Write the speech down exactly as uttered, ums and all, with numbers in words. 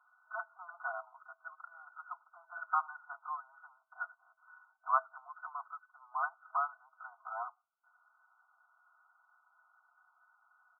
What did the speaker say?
Pra sim, cara, a música, pelo que se você ficar interessado nesse retroísmo aí, cara, eu acho que a música é uma das coisas que mais faz a gente lembrar.